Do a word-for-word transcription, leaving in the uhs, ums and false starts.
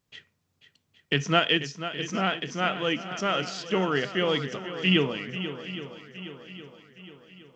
It's not. It's not. It's not. It's not like. It's not a story. I feel like it's a feeling.